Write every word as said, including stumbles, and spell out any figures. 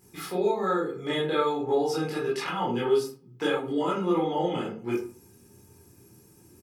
Before Mando rolls into the town, there was that one little moment with